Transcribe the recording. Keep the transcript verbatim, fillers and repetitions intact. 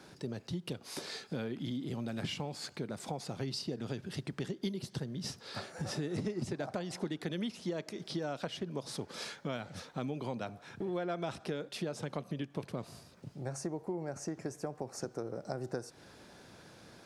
thématique. Euh, et, et on a la chance que la France a réussi à le ré- récupérer in extremis. C'est, c'est la Paris School Economics qui a, qui a arraché le morceau. Voilà, à mon grand dame. Voilà Marc, tu as cinquante minutes pour toi. Merci beaucoup, merci Christian pour cette euh, invitation.